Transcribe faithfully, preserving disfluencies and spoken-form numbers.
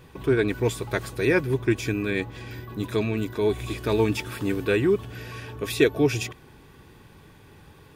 То есть они просто так стоят, выключенные, никому никого каких талончиков не выдают. Все окошечки